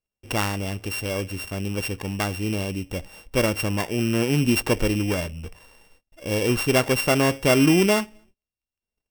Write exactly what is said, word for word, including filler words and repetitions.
cane, anche se oggi si fanno invece con basi inedite, però insomma un, un disco per il web. E uscirà questa notte a Luna,